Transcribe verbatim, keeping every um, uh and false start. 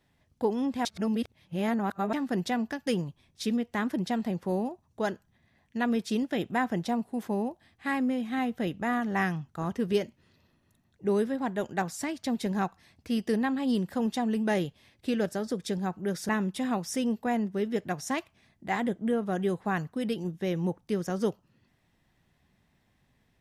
Cũng theo Đông Mỹ, nghe nói có một trăm phần trăm các tỉnh, chín mươi tám phần trăm thành phố, quận, năm mươi chín phẩy ba phần trăm khu phố, hai mươi hai phẩy ba làng có thư viện. Đối với hoạt động đọc sách trong trường học thì từ năm hai nghìn không trăm lẻ bảy, khi luật giáo dục trường học được làm cho học sinh quen với việc đọc sách, đã được đưa vào điều khoản quy định về mục tiêu giáo dục.